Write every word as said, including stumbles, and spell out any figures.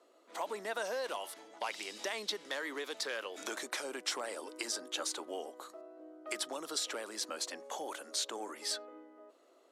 probably never heard of, like the endangered Mary River turtle. The Kokoda Trail isn't just a walk. It's one of Australia's most important stories.